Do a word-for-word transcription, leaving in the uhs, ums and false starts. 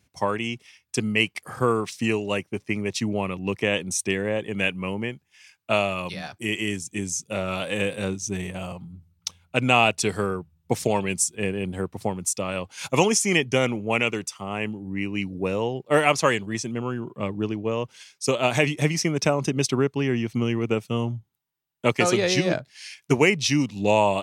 party to make her feel like the thing that you want to look at and stare at in that moment. Um, yeah. is is uh, as a um, a nod to her performance and, and her performance style. I've only seen it done one other time really well, or I'm sorry, in recent memory, uh, really well. So uh, have you have you seen The Talented Mister Ripley? Are you familiar with that film? Okay, oh, so yeah, Jude, yeah, yeah. the way Jude Law